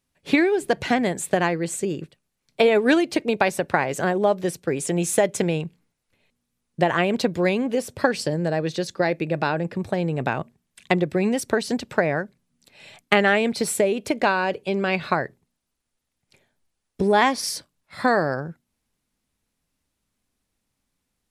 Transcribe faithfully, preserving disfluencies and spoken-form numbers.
Here was the penance that I received. And it really took me by surprise. And I love this priest. And he said to me that I am to bring this person that I was just griping about and complaining about. I'm to bring this person to prayer. And I am to say to God in my heart, bless her